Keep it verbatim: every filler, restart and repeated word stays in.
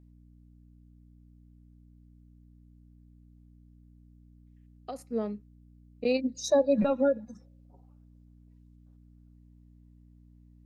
اصلا ايه الشر ده برضه؟